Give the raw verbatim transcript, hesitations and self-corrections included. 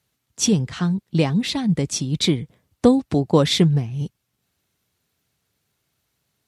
健康、良善的极致都不过是美。